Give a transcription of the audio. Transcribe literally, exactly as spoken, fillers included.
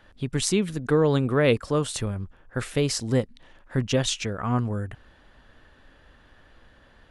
He perceived the girl in gray close to him, her face lit, her gesture onward.